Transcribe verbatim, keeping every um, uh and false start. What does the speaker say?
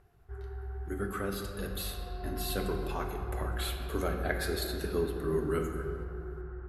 Rivercrest, Ips, and several pocket parks provide access to the Hillsborough River.